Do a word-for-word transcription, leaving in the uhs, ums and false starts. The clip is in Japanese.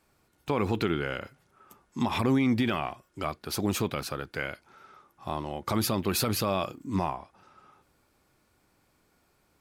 とあるホテルで、まあ、ハロウィンディナーがあって、そこに招待されて、あの、かみさんと久々、まあ、